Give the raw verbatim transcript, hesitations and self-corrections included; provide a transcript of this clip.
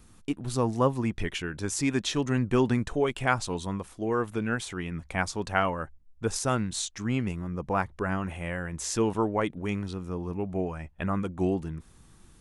It was a lovely picture to see the children building toy castles on the floor of the nursery in the castle tower, the sun streaming on the black-brown hair and silver-white wings of the little boy and on the golden